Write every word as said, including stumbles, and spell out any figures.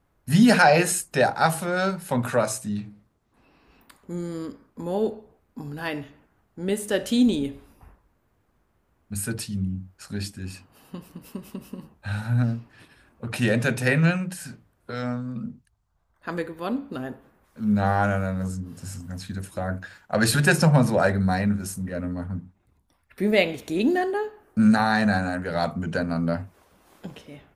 Wie heißt der Affe von Krusty? Mo, oh nein, Mister Teeny. Mister Teeny, ist richtig. Okay, Entertainment. Ähm, Haben wir gewonnen? Nein. nein, nein, nein, das sind, das sind ganz viele Fragen. Aber ich würde jetzt noch mal so Allgemeinwissen gerne machen. Spielen wir eigentlich gegeneinander? Nein, nein, nein, wir raten miteinander. Okay.